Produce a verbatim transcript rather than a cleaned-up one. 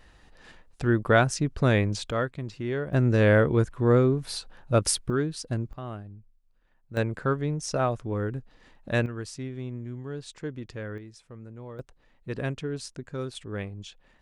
Through grassy plains darkened here and there with groves of spruce and pine, then curving southward and receiving numerous tributaries from the north, it enters the coast range,